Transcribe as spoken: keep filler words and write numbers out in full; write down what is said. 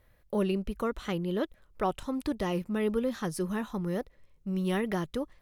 অলিম্পিকৰ ফাইনেলত প্ৰথমটো ডাইভ মাৰিবলৈ সাজু হোৱাৰ সময়ত মিয়াৰ গাটো